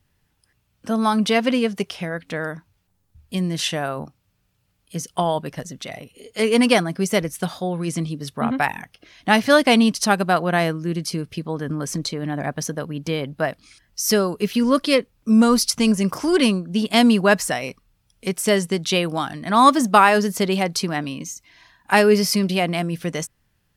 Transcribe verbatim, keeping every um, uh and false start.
The longevity of the character in the show is all because of Jay. And again, like we said, it's the whole reason he was brought mm-hmm. back. Now, I feel like I need to talk about what I alluded to if people didn't listen to another episode that we did. But so if you look at most things, including the Emmy website, it says that Jay won. And all of his bios, it said he had two Emmys. I always assumed he had an Emmy for this.